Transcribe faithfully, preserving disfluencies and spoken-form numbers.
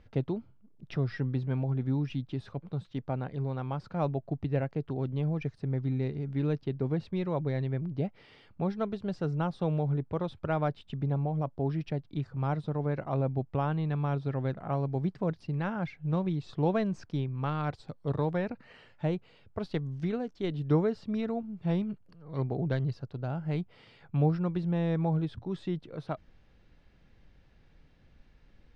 raketu, čož by sme mohli využiť tie schopnosti pána Elona Muska alebo kúpiť raketu od neho, že chceme vyle, vyletieť do vesmíru alebo ja neviem kde. Možno by sme sa s NASA mohli porozprávať, či by nám mohla požičať ich Mars rover alebo plány na Mars rover alebo vytvoriť si náš nový slovenský Mars rover, hej, proste vyletieť do vesmíru, hej, lebo údajne sa to dá, hej. Možno by sme mohli skúsiť sa